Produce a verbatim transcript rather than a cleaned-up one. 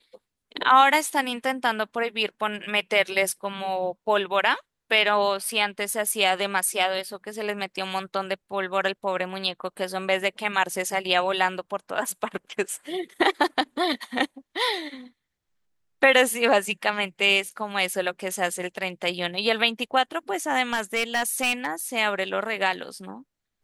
Ahora están intentando prohibir pon- meterles como pólvora, pero si antes se hacía demasiado eso que se les metía un montón de pólvora al pobre muñeco, que eso en vez de quemarse salía volando por todas partes. Pero sí, básicamente es como eso lo que se hace el treinta y uno. Y uno. Y el veinticuatro, pues además de la cena, se abren los regalos, ¿no?